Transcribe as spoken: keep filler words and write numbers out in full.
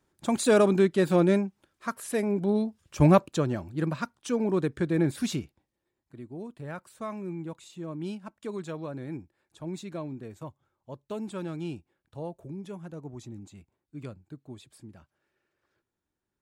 청취자 여러분들께서는 학생부 종합전형, 이른바 학종으로 대표되는 수시, 그리고 대학 수학능력시험이 합격을 좌우하는 정시 가운데에서 어떤 전형이 더 공정하다고 보시는지 의견 듣고 싶습니다.